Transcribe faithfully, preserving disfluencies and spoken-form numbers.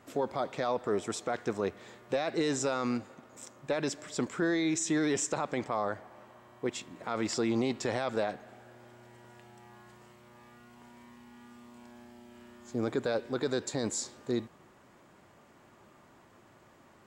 four-pot calipers respectively. That is, um, that is some pretty serious stopping power, which obviously you need to have that. See, look at that, look at the tints. They